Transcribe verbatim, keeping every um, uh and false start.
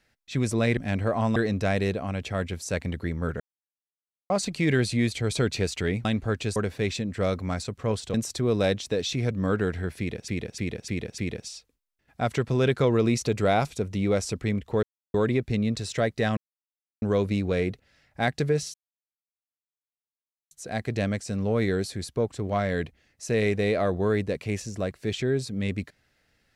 She was later and her online indicted on a charge of second-degree murder. Prosecutors used her search history and purchase mortification drug misoprostol to allege that she had murdered her fetus, fetus, fetus, fetus, fetus. After Politico released a draft of the U S Supreme Court majority opinion to strike down Roe v. Wade, activists, academics, and lawyers who spoke to Wired say they are worried that cases like Fisher's may be